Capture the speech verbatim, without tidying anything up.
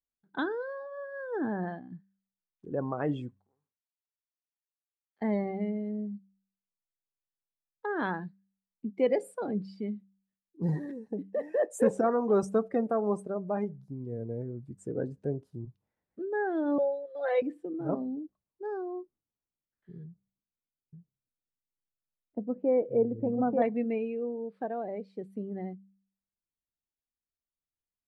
Ah! Ele é mágico. É. Ah, interessante. Você só não gostou porque não estava mostrando barriguinha, né, eu vi que você gosta de tanquinho. Não, não é isso Não? não. Não. Hum. É porque ele tem uma Uhum. vibe meio faroeste, assim, né.